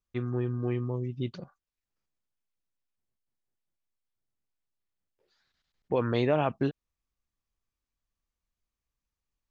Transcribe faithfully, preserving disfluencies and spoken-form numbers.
muy, muy, muy movidito. Pues me he ido a la playa.